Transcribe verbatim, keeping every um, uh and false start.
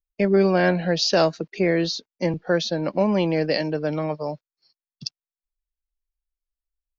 Irulan herself appears in person only near the end of the novel.